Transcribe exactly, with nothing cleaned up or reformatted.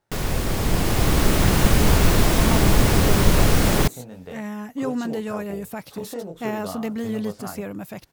Eh, jo, men det gör jag ju faktiskt. Eh, så det blir ju lite serumeffekt.